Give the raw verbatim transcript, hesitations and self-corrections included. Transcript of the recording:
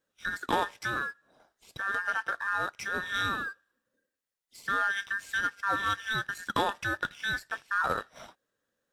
She's off too. Staring at the out to you. So you can see from here, this is off to, and here's the fire.